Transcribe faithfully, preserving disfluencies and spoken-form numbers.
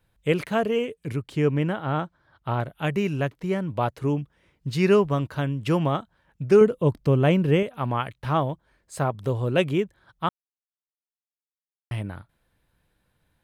ᱮᱞᱠᱷᱟ ᱨᱮ ᱨᱩᱠᱷᱤᱭᱟᱹ ᱢᱮᱱᱟᱜᱼᱟ ᱟᱨ ᱟᱹᱰᱤ ᱞᱟᱹᱠᱛᱤᱭᱟᱱ ᱵᱟᱛᱷᱨᱩᱢ, ᱡᱤᱨᱟᱹᱣ ᱵᱟᱝᱠᱷᱟᱱ ᱡᱚᱢᱟᱜ, ᱫᱟᱹᱲ ᱚᱠᱛᱚ ᱞᱟᱭᱤᱱ ᱨᱮ ᱟᱢᱟᱜ ᱴᱷᱟᱣ ᱥᱟᱵ ᱫᱚᱦᱚ ᱞᱟᱹᱜᱤᱫ ᱟᱢ ᱛᱟᱦᱮᱱᱟ ᱾